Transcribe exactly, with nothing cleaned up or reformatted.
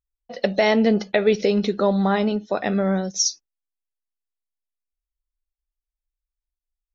abandoned everything to go mining for emeralds.